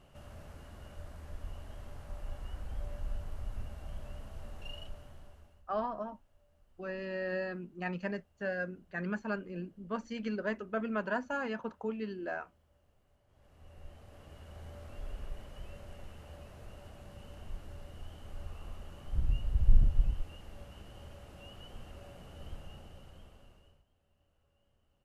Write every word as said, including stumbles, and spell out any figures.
اه اه. ويعني كانت، يعني مثلا الباص يجي لغايه باب المدرسه ياخد كل ال...